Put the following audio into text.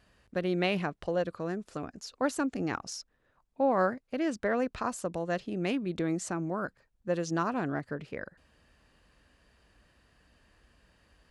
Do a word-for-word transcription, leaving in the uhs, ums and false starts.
but he may have political influence or something else. Or it is barely possible that he may be doing some work that is not on record here.